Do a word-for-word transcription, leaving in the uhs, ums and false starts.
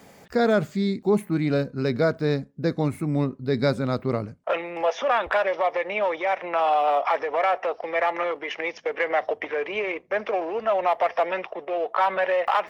Care ar fi costurile legate de consumul de gaze naturale? În măsura în care va veni o iarnă adevărată, cum eram noi obișnuiți pe vremea copilăriei, pentru o lună un apartament cu două camere ar